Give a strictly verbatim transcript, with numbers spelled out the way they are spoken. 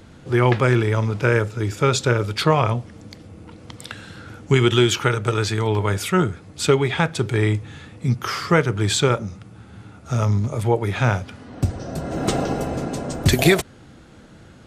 The Old Bailey, on the day of the first day of the trial, we would lose credibility all the way through. So we had to be incredibly certain um, of what we had. To give